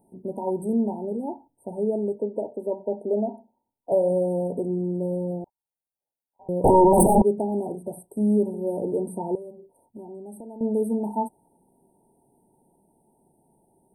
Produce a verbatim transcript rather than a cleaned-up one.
متعودين نعملها، فهي اللي تبدأ تظبط لنا آه المزاج بتاعنا، التفكير، الانفعالات. يعني مثلا لازم نحافظ